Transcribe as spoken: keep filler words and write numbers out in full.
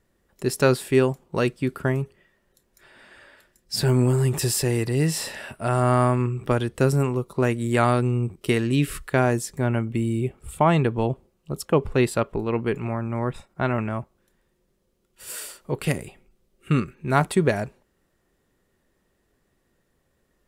This does feel like Ukraine, so I'm willing to say it is. Um, but it doesn't look like Yankelivka is gonna be findable. Let's go place up a little bit more north. I don't know. Okay. Hmm, not too bad.